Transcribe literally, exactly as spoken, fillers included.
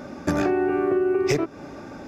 Hep